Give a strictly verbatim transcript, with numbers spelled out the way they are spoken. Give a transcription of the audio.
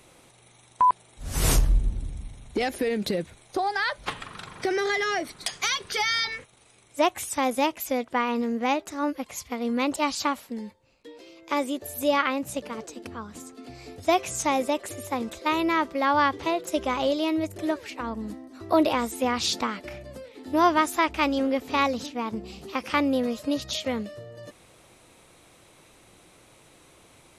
Der Filmtipp. Ton ab. Kamera läuft. Action! sechs zwei sechs wird bei einem Weltraumexperiment erschaffen. Er sieht sehr einzigartig aus. sechs zwei sechs ist ein kleiner, blauer, pelziger Alien mit Glubschaugen. Und er ist sehr stark. Nur Wasser kann ihm gefährlich werden. Er kann nämlich nicht schwimmen.